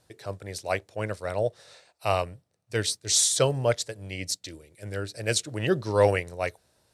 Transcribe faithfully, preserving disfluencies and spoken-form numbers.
companies like Point of Rental, um, there's there's so much that needs doing, and there's and it's when you're growing like